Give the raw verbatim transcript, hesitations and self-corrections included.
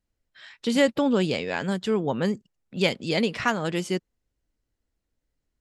这些动作演员呢，就是我们眼眼里看到的这些